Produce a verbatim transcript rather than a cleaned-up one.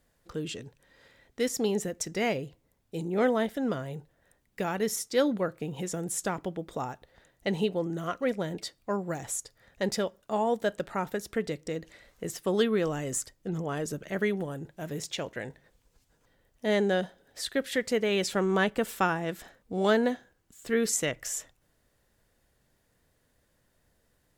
Conclusion. This means that today, in your life and mine, God is still working his unstoppable plot, and he will not relent or rest until all that the prophets predicted is fully realized in the lives of every one of his children. And the scripture today is from Micah five, one through six.